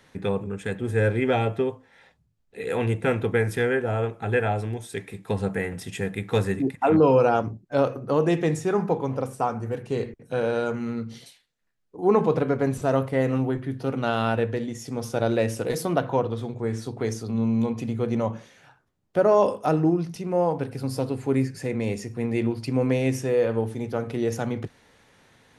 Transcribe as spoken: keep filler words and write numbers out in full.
ritorno, cioè tu sei arrivato e ogni tanto pensi all'Era- all'Erasmus e che cosa pensi, cioè che cose che ti... Allora, eh, ho dei pensieri un po' contrastanti perché ehm, uno potrebbe pensare, ok, non vuoi più tornare, è bellissimo stare all'estero, e sono d'accordo su que- su questo, non, non ti dico di no. Però all'ultimo, perché sono stato fuori sei mesi, quindi l'ultimo mese avevo finito anche gli esami